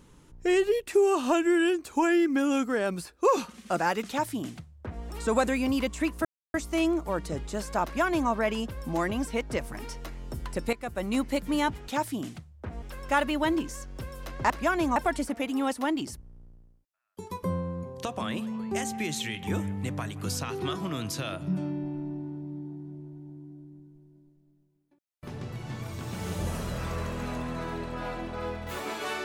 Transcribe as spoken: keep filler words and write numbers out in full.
eighty to one hundred twenty milligrams whew, of added caffeine. So whether you need a treat for first thing or to just stop yawning already, mornings hit different. To pick up a new pick-me-up, caffeine. Gotta be Wendy's. App yawning at participating U S Wendy's. तपाईं S B S radio नेपालीको साथमा हुनुहुन्छ।